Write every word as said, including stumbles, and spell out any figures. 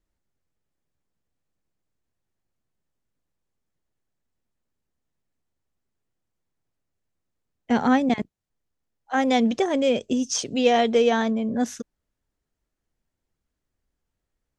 E, aynen. Aynen. Bir de hani hiçbir yerde yani nasıl